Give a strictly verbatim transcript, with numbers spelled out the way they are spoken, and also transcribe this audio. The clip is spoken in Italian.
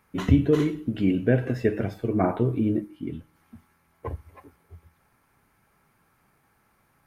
I titoli Gilbert si è trasformato in Hill.